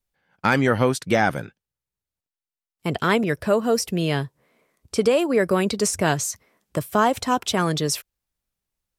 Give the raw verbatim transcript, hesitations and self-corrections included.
I'm your host, Gavin. And I'm your co-host, Mia. Today we are going to discuss the five top challenges